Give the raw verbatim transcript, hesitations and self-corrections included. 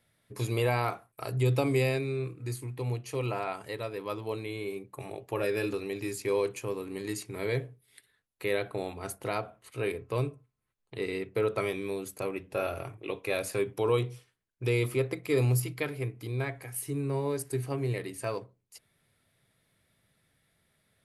Pues mira, ah, yo también disfruto mucho la era de Bad Bunny como por ahí del dos mil dieciocho, dos mil diecinueve, que era como más trap, reggaetón, eh, pero también me gusta ahorita lo que hace hoy por hoy. De, fíjate que de música argentina casi no estoy familiarizado.